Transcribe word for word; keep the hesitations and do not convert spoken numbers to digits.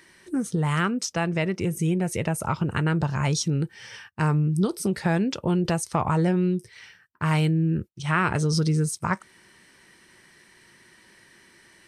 lernt, dann werdet ihr sehen, dass ihr das auch in anderen Bereichen ähm, nutzen könnt und dass vor allem ein, ja, also so dieses Wachstum